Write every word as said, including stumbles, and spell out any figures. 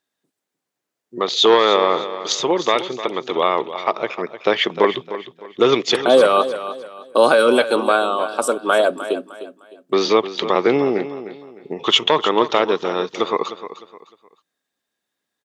بس هو بس برضه عارف انت لما تبقى حقك متاخد برضه لازم تصيح ايوه هو هيقول لك ما حصلت معايا قبل كده بالظبط. وبعدين ما كنتش متوقع ان انت عادي هتتلخ